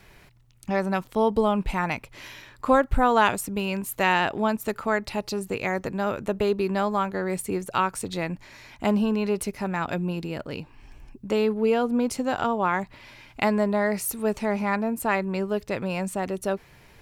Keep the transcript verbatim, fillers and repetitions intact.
I was in a full-blown panic. Cord prolapse means that once the cord touches the air, that no, the baby no longer receives oxygen, and he needed to come out immediately. They wheeled me to the O R, and the nurse, with her hand inside me, looked at me and said, "It's okay."